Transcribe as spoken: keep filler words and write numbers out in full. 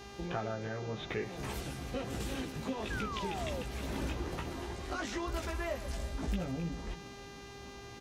Caralho, mosquei. Ajuda, bebê! Não.